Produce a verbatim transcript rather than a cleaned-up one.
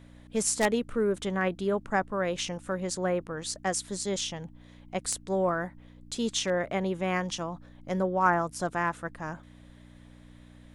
His study proved an ideal preparation for his labors as physician, explorer, teacher, and evangel in the wilds of Africa.